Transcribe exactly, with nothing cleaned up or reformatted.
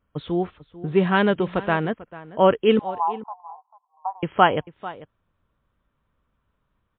موصوف ذہانت و فطانت اور علم فائق